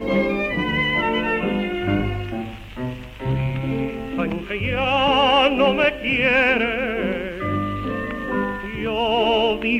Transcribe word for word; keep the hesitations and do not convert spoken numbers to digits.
Aunque ya no me quiere, yo vivo